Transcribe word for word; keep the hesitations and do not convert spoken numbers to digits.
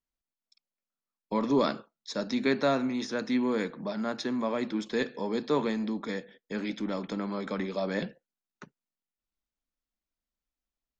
Orduan, zatiketa administratiboek banatzen bagaituzte, hobeto genuke egitura autonomikorik gabe?